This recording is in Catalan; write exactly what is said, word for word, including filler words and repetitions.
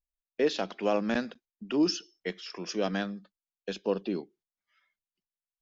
És actualment d'ús exclusivament esportiu.